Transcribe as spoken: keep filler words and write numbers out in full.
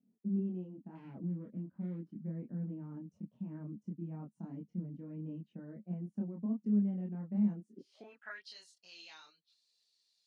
meaning that we were encouraged very early on to camp, to be outside, to enjoy nature. And so we're both doing it in our vans. She purchased a um,